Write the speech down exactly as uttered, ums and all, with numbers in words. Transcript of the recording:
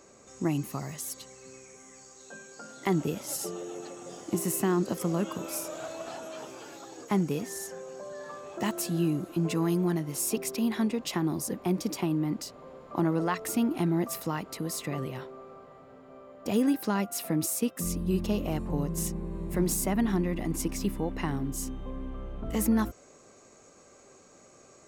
rainforest. And this is the sound of the locals. And this, that's you enjoying one of the sixteen hundred channels of entertainment on a relaxing Emirates flight to Australia. Daily flights from six U K airports from seven hundred sixty-four pounds. There's nothing